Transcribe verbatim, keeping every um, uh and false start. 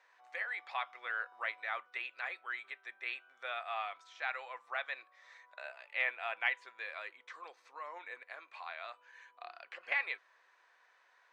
Very popular right now, Date Night, where you get to date the uh, Shadow of Revan uh, and uh, Knights of the uh, Eternal Throne and Empire uh, companion.